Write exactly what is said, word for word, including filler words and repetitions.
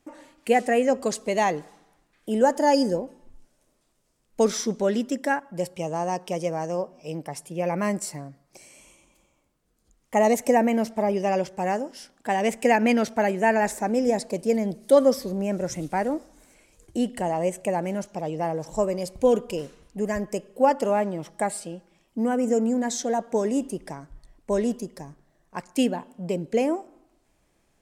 que ha traído Cospedal, y lo ha traído por su política despiadada que ha llevado en Castilla-La Mancha. Cada vez queda menos para ayudar a los parados, cada vez queda menos para ayudar a las familias que tienen todos sus miembros en paro y cada vez queda menos para ayudar a los jóvenes, porque durante cuatro años casi no ha habido ni una sola política, política activa de empleo